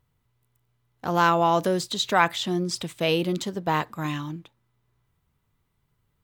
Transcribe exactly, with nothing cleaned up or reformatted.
Allow all those distractions to fade into the background.